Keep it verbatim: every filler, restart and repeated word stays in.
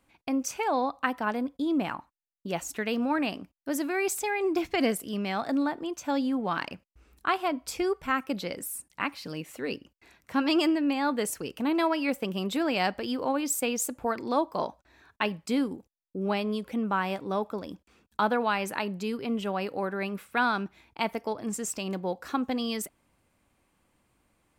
until I got an email yesterday morning. It was a very serendipitous email, and let me tell you why. I had two packages, actually three, coming in the mail this week. And I know what you're thinking, Julia, but you always say support local. I do when you can buy it locally. Otherwise, I do enjoy ordering from ethical and sustainable companies.